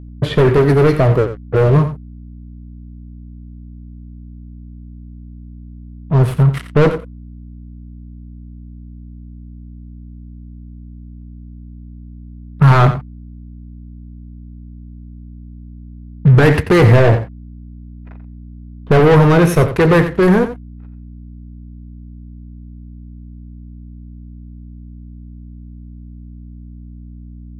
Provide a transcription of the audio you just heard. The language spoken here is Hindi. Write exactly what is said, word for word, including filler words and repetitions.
शेल्टर की तरह ही काम कर रहा है ना। अच्छा फिर हाँ बेड पे है, क्या वो हमारे सबके बेड पे है?